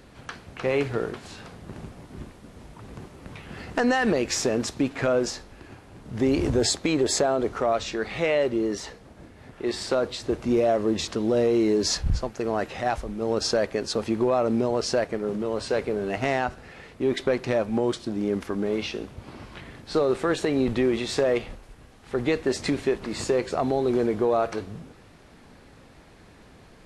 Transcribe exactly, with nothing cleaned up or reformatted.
k hertz. And that makes sense because the, the speed of sound across your head is, is such that the average delay is something like half a millisecond. So if you go out a millisecond or a millisecond and a half, you expect to have most of the information. So the first thing you do is you say, forget this two fifty-six, I'm only going to go out to